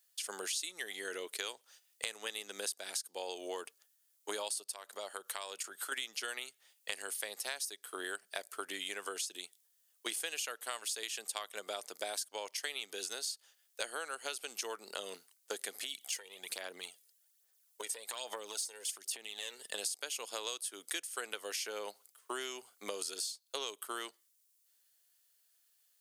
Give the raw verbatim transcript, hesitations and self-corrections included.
from her senior year at Oak Hill and winning the Miss Basketball Award. We also talk about her college recruiting journey and her fantastic career at Purdue University. We finish our conversation talking about the basketball training business that her and her husband Jordan own, the Compete Training Academy. We thank all of our listeners for tuning in, and a special hello to a good friend of our show, Crew Moses. Hello, Crew.